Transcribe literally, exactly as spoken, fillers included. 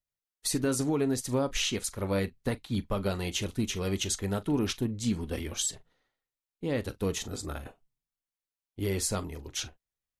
Вседозволенность вообще вскрывает такие поганые черты человеческой натуры, что диву даешься. Я это точно знаю. Я и сам не лучше.